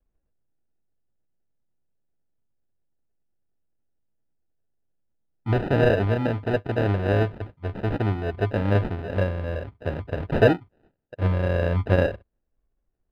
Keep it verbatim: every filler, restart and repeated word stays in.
بس زي ما قلت لك كده بتشوف الداتا اناليسيز. تمام. انت